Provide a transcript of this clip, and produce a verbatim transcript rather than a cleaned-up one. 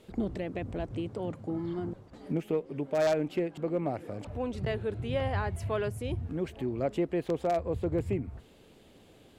Nu trebuie plătit oricum. Nu știu, după aia în ce băgă marfa. Pungi de hârtie ați folosit? Nu știu, la ce preț o să, o să găsim.